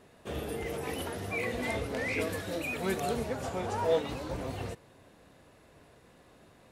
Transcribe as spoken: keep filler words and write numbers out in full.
Wo hier drüben gibt es Holz.